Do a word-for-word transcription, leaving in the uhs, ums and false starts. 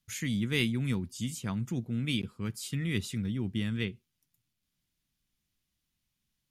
是一位拥有极强助攻力和侵略性的右边卫。